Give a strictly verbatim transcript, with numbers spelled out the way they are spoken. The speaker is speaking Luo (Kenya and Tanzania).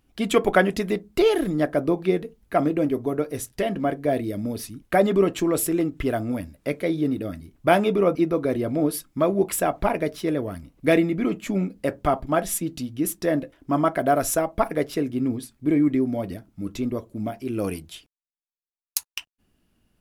Kichopo kanyo tidhi tir nyaka dhoged kamidonjo godo e stand mar gari ya mosi. Kanyo ibiro chulo siling piero ang'wen eka yien idonji. Bang'e ibiro idho gari ya mos mawuok saa apar gachiel e wang'e. Gari ni biro chung' e pap mar City gi stand ma Makadara saa apar gachiel gi nus biro yudi umoja Mutindwa kuma ilore ji.